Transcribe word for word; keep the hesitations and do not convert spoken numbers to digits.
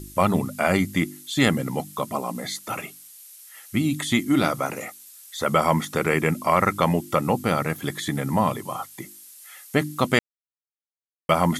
Panun äiti, siemenmokkapalamestari. Viiksi Yläväre, säbähamstereiden arka, mutta nopea refleksinen maalivahti. Pekka P.